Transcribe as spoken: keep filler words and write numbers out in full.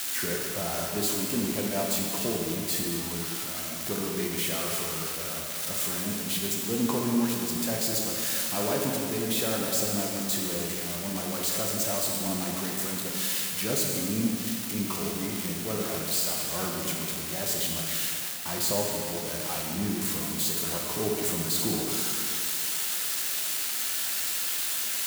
trip. Uh, this weekend we headed out to Colby to uh, go to a baby shower for uh, a friend. And she doesn't live in Colby anymore, she lives in Texas. But my wife went to the baby shower, and my son and I went to a, uh, one of my wife's cousin's houses, one of my great friends. But just being in Colby, and whether I was out garbage or went to the gas station, like, I saw people that I knew from Sacred Heart Colby from the school.